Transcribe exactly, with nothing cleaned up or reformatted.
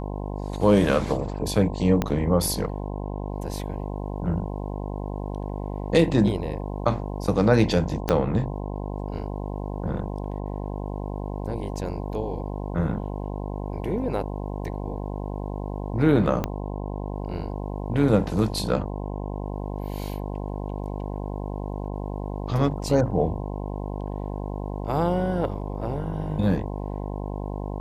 多いなと思って最近よく見ますよ。確かうん。え、で、に。いいね。あ、そうか、なぎちゃんって言ったもんね。うん。なぎちゃんと、うん。ルーナって子。ルーナうん。ルーナってどっちだ？鼻高い方？あー、あー。いない。